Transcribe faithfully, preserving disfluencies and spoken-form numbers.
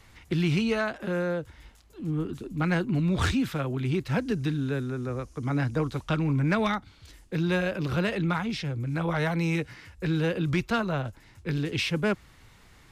اللي هي آه معناها مخيفة، واللي هي تهدد معناها دولة القانون، من نوع الغلاء المعيشة، من نوع يعني البطالة، الشباب